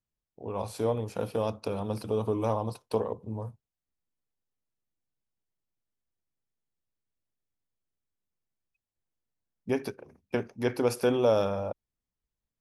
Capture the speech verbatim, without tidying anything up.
والعصيان ومش عارف ايه، وقعدت عملت الأوضة كلها وعملت الطرقة بالمية. جبت جبت باستيلا.